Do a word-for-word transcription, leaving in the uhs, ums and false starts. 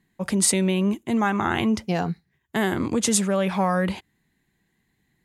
consuming in my mind. Yeah. Um, which is really hard.